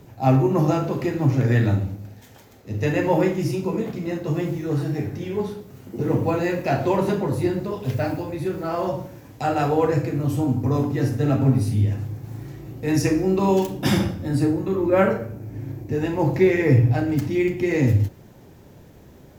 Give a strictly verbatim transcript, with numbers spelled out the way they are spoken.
Algunos datos que nos revelan. Eh, tenemos veinticinco mil quinientos veintidós efectivos, de los cuales el catorce por ciento están comisionados a labores que no son propias de la policía. En segundo, en segundo lugar, tenemos que admitir que